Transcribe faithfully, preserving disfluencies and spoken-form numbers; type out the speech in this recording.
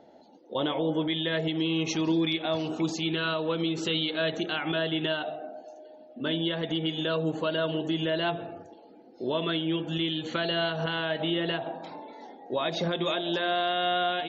ونعوذ بالله من شرور أنفسنا ومن سيئات أعمالنا من يهده الله فلا مضل له ومن يضلل فلا هادي له وأشهد أن لا